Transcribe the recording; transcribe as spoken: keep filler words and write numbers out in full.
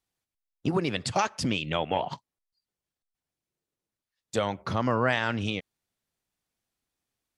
He wouldn't even talk to me no more. Don't come around here.